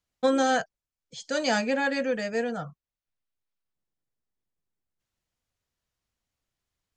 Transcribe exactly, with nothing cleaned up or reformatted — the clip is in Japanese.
そんな人にあげられるレベルなの？